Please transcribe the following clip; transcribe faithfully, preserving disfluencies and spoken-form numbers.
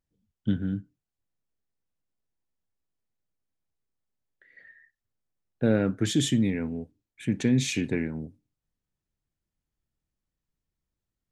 嗯哼。呃，不是虚拟人物，是真实的人物。